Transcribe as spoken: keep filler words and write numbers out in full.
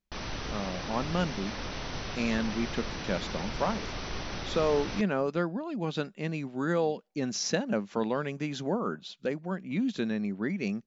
uh, on Monday, and we took the test on Friday. So, you know, there really wasn't any real incentive for learning these words. They weren't used in any reading